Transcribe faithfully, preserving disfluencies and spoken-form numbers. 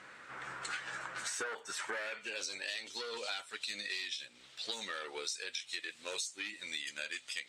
Self-described as an Anglo-African Asian, Plomer was educated mostly in the United Kingdom.